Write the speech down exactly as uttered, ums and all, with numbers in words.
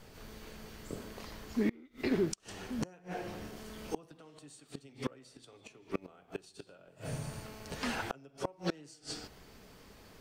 Orthodontists are fitting braces on children like this today. And the problem is,